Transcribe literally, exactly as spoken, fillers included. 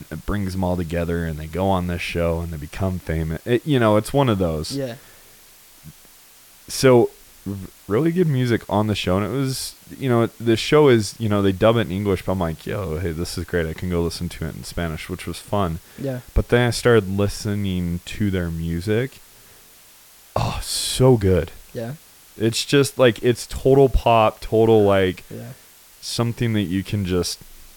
it brings them all together, and they go on this show, and they become famous. It, you know, it's one of those. Yeah. So, really good music on the show, and it was, you know, the show is, you know, they dub it in English, but I'm like, yo, hey, this is great. I can go listen to it in Spanish, which was fun. Yeah. But then I started listening to their music. Oh, so good. Yeah. It's just like, it's total pop, total like yeah. something that you can just